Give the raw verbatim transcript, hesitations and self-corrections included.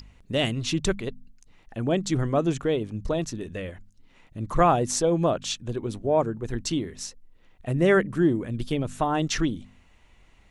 Then she took it, and went to her mother's grave and planted it there, and cried so much that it was watered with her tears. And there it grew and became a fine tree.